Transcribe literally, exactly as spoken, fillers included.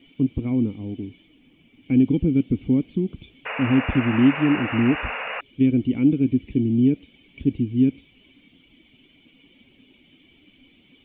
und braune Augen. Eine Gruppe wird bevorzugt, erhält Privilegien und Lob, während die andere diskriminiert, kritisiert